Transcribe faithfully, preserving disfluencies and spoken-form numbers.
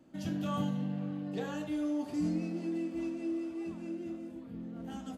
Can you hear?